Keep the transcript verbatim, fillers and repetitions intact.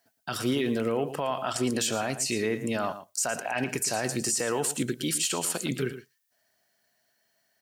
auch wir in Europa, auch wir in der Schweiz, wir reden ja seit einiger Zeit wieder sehr oft über Giftstoffe, über